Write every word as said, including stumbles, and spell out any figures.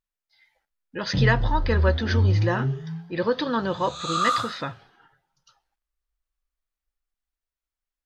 Lorsqu'il apprend qu'elle voit toujours Isla, il retourne en Europe pour y mettre fin.